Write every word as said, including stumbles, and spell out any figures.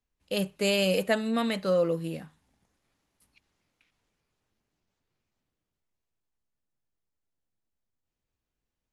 este, esta misma metodología.